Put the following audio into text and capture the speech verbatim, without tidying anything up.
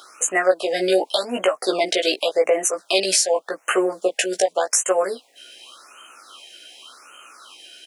has never given you any documentary evidence of any sort to prove the truth of that story?